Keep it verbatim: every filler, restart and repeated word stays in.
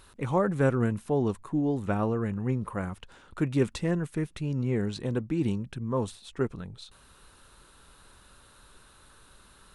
A hard veteran full of cool valor and ringcraft could give ten or fifteen years and a beating to most striplings.